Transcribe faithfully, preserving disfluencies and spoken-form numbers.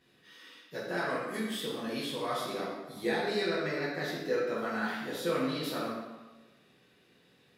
Ja täällä on yksi sellainen iso asia jäljellä meillä käsiteltävänä, ja se on niin sanottu